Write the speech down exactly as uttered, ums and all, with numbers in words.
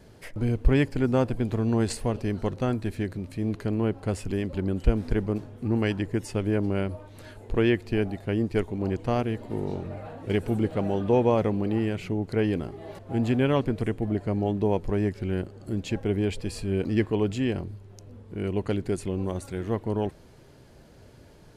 Proiectele date pentru noi sunt foarte importante, fiindcă noi, ca să le implementăm, trebuie numai decât să avem proiecte adică intercomunitare cu Republica Moldova, România și Ucraina. În general, pentru Republica Moldova, proiectele în ce privește ecologia localităților noastre joacă un rol